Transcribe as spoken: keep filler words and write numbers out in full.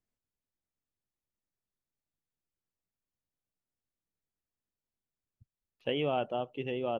सही बात है आपकी, सही बात